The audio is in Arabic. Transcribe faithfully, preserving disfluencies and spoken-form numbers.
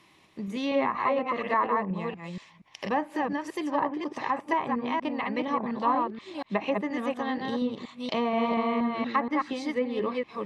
دي حاجة ترجع لهم يعني. بس في نفس الوقت كنت حاسة إن ممكن نعملها أونلاين، بحيث إن مثلًا إيه، آآ ما حدش ينزل يروح